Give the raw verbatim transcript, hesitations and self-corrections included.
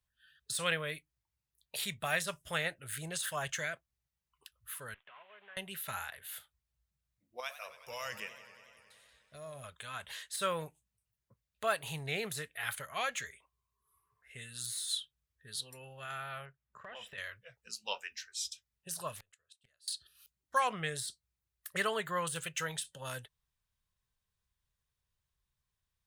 So anyway, he buys a plant, a Venus flytrap, for a dollar ninety-five. What a bargain! Oh God! So, but he names it after Audrey, his his little uh, crush love, there. His love interest. His love interest. Yes. Problem is, it only grows if it drinks blood.